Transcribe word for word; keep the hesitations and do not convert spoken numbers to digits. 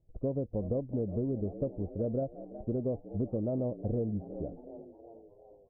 Kowe podobne były do stopu srebra, z którego wykonano relikwiat.